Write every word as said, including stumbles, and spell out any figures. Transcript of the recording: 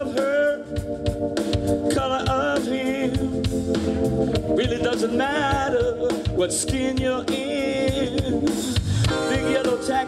Her color of him really doesn't matter what skin you're in. Big yellow taxi.